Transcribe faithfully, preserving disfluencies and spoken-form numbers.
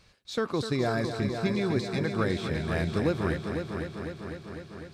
Circle C I's continuous integration and delivery.